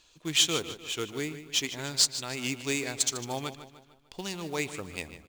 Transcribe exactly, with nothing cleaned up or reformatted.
We should, should we? She asked naively after a moment, pulling away from him